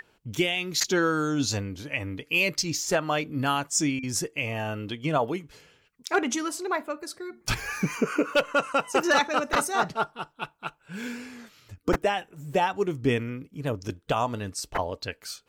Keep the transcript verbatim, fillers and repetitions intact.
gangsters and and anti-Semite Nazis, and you know we. Oh, did you listen to my focus group? That's exactly what they said. But that that would have been, you know, the dominance politics